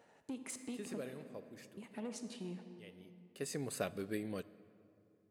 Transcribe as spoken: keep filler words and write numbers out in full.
چیزی برای اون پاپوش تو. Yeah, I listen to you. یعنی کسی مسبب این ماجرا